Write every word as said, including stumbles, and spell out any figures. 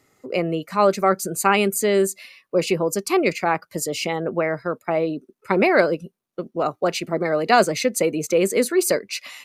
in the College of Arts and Sciences, where she holds a tenure track position where her pri- primarily, well, what she primarily does, I should say these days, is research.